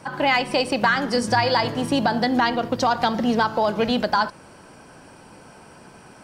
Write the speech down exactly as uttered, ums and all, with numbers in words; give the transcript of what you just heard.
ICIC bank, just dial, ITC, बंधन bank और कुछ और कंपनीज में आपको ऑलरेडी बता